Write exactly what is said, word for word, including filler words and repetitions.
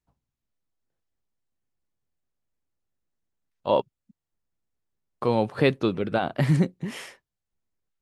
O con objetos, ¿verdad?